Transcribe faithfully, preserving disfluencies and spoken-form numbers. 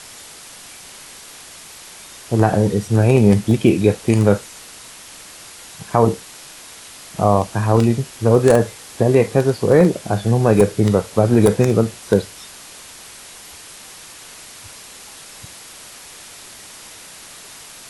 لا اسمعيني، انت ليكي اجابتين بس. حاول. اه فحاولي تزودي تسألي كذا سؤال عشان هما اجابتين بس، بعد الاجابتين يبقى انت خسرت.